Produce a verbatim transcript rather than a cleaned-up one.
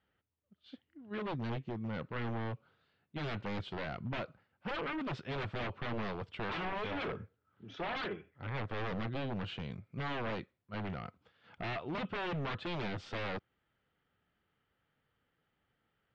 Is she really naked in that promo? You don't have to answer that. But I don't remember this N F L promo with Trish. I don't either. I'm sorry. I have to look at my Google machine. No, wait, maybe not. Uh, Lupe Martinez says,